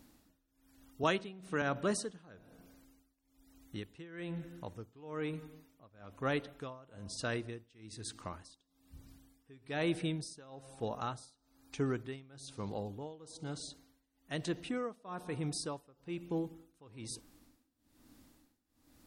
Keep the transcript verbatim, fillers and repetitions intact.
waiting for our blessed hope, the appearing of the glory of our great God and Saviour Jesus Christ, who gave himself for us to redeem us from all lawlessness and to purify for himself a people for his